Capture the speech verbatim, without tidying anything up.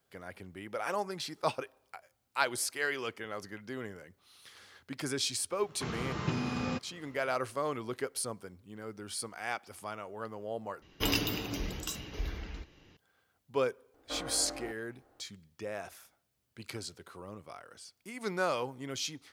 and I can be. But I don't think she thought it, I, I was scary looking and I was going to do anything. Because as she spoke to me, she even got out her phone to look up something. You know, there's some app to find out where in the Walmart. But she was scared to death because of the coronavirus. Even though, you know, she